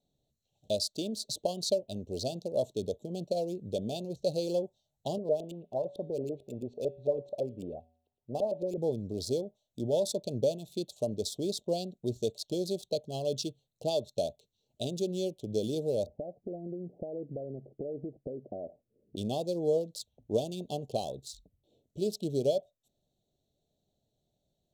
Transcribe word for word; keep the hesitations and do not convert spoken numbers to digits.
As team's sponsor and presenter of the documentary The Man with the Halo, On Running also believed in this episode's idea. Now available in Brazil, you also can benefit from the Swiss brand with the exclusive technology CloudTech, engineered to deliver a soft landing followed by an explosive takeoff. In other words, running on clouds. Please give it up